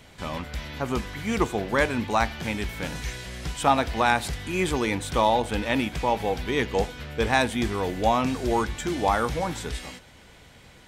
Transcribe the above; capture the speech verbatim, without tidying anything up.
cone have a beautiful red and black painted finish. Sonic Blast easily installs in any twelve volt vehicle that has either a one or two wire horn system.